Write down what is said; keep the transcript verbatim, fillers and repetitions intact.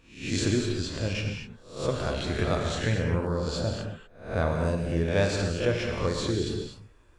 She seduced his attention. Sometimes he could not restrain a murmur of assent. Now and then he advanced an objection quite seriously.